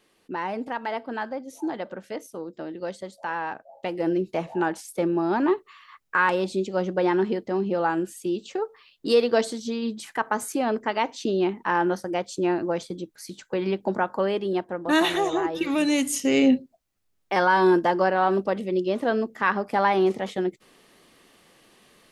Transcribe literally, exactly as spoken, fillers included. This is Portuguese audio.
Mas ele não trabalha com nada disso, não. Ele é professor, então ele gosta de estar pegando inter final de semana. Aí a gente gosta de banhar no rio, tem um rio lá no sítio. E ele gosta de, de ficar passeando com a gatinha. A nossa gatinha gosta de ir pro sítio com ele, ele comprou uma coleirinha pra botar nela. Que Aí bonitinho. ela anda. Agora ela não pode ver ninguém entrando no carro, que ela entra achando que